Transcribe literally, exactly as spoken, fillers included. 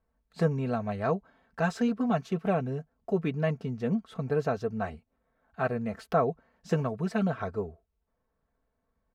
जोंनि लामायाव गासैबो मानसिफ्रानो कभिड नाइनटिनजों सन्देर जाजोबनाय आरो नेक्स्टआव जोंनावबो जानो हागौ।